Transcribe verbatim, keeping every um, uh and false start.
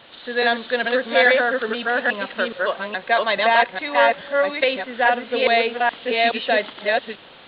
So then I'm going to prepare her for me picking up her book. I've got my back to her, my face is out of the way, so she decides to